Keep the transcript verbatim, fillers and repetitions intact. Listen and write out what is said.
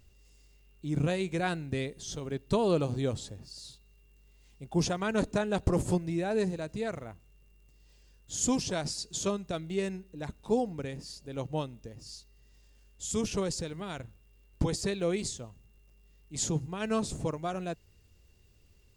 y Rey grande sobre todos los dioses, en cuya mano están las profundidades de la tierra. Suyas son también las cumbres de los montes. Suyo es el mar, pues Él lo hizo, y sus manos formaron la tierra.